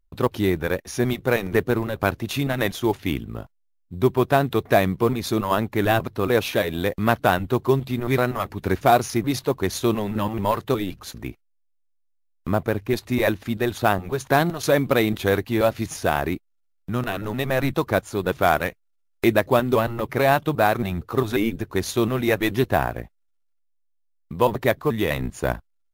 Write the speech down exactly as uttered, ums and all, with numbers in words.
Potrò chiedere se mi prende per una particina nel suo film. Dopo tanto tempo mi sono anche lavato le ascelle, ma tanto continueranno a putrefarsi visto che sono un non morto X D. Ma perché sti elfi del sangue stanno sempre in cerchio a fissari? Non hanno un emerito cazzo da fare? E da quando hanno creato Burning Crusade che sono lì a vegetare? Boh, che accoglienza!